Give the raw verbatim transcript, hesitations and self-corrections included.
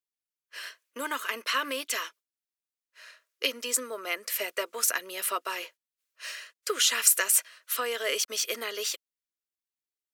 Nur noch ein paar Meter. In diesem Moment fährt der Bus an mir vorbei. Du schaffst das, feuere ich mich innerlich